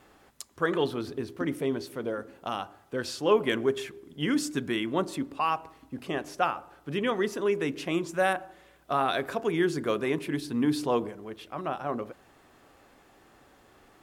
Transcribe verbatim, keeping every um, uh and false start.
Pringles was is pretty famous for their uh, their slogan, which used to be, once you pop, you can't stop. But did you know recently they changed that? Uh, a couple years ago, they introduced a new slogan, which I'm not, I don't know if